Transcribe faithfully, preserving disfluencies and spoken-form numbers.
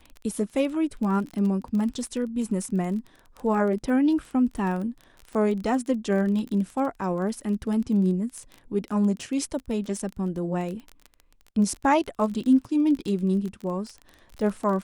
is a favorite one among Manchester businessmen who are returning from town, for it does the journey in four hours and twenty minutes with only three stoppages upon the way. In spite of the inclement evening it was, therefore,